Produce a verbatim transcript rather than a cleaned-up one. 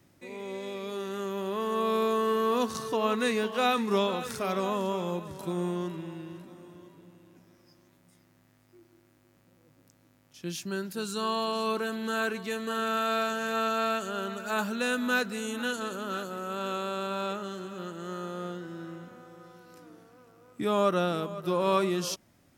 خانه غم را خراب کن، چشم انتظار مرگ من اهل مدینه، یا رب دعای